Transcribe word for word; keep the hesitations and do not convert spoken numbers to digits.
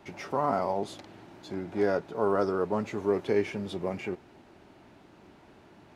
trials to get, or rather a bunch of rotations, a bunch of